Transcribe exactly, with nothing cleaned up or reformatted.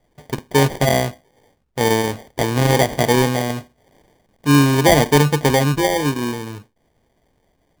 quejas, eh, palmeras, arenas, y bueno, todo esto se limpia y